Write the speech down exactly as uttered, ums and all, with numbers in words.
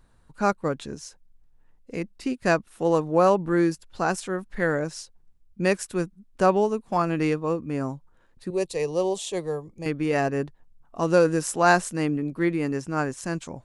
cockroaches. A teacup full of well-bruised plaster of Paris, mixed with double the quantity of oatmeal, to which a little sugar may be added, although this last named ingredient is not essential.